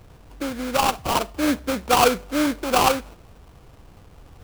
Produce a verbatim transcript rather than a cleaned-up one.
actividad artística y cultural